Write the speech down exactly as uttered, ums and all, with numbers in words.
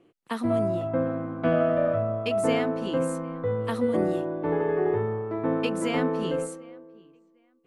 harmonier. Exam piece, harmonier. Exam piece.